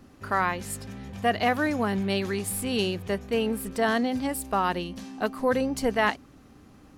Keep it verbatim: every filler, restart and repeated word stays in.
Christ, that everyone may receive the things done in his body according to that